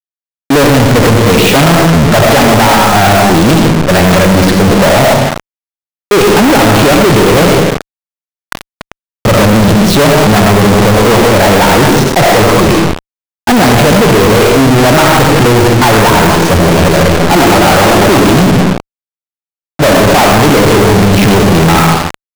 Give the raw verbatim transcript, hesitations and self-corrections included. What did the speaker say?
Learning Presentation, partiamo da qui, per ingrandisco un po', e andiamo qui a vedere proprio all'inizio, andiamo a vedere highlights, eccolo qui. Andiamo a vedere il marketplace highlights. Allora, qui voglio farvi vedere come dicevo prima,